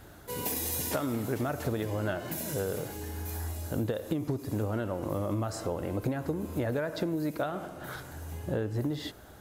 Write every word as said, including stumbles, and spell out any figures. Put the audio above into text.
በጣም ሪማርካብል የሆነ እንደ ኢንፑት እንደሆነ ነው ማስበው ነው ምክንያቱም የሀገራችን ሙዚቃ ትንሽ